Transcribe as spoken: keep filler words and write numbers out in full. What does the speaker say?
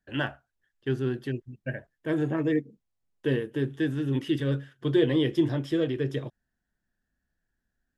人呐、就是就是，哎，但是他这个对对对这种踢球不对人，也经常踢到你的脚。